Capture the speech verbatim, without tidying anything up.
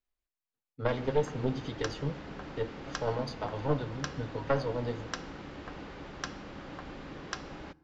Malgré ces modifications, les performances par vent debout ne sont pas au rendez-vous.